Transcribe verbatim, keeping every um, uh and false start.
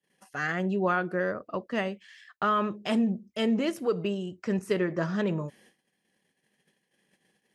fine you are, girl. Okay. Um, and and this would be considered the honeymoon.